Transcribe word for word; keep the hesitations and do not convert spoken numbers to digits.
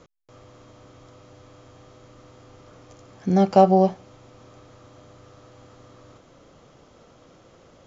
на кого